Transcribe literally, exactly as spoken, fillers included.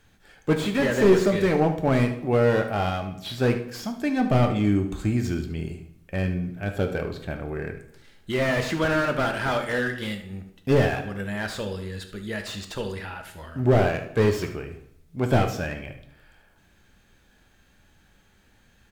But she did yeah, say something good. At one point where um, she's like, something about you pleases me. And I thought that was kind of weird. Yeah, she went on about how arrogant and yeah. what an asshole he is, but yet she's totally hot for him. Right, basically, without saying it.